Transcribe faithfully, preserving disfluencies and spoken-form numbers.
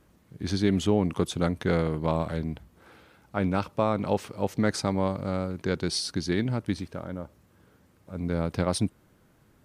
ist es eben so. Und Gott sei Dank äh, war ein, ein Nachbar, ein auf, Aufmerksamer, äh, der das gesehen hat, wie sich da einer an der Terrassen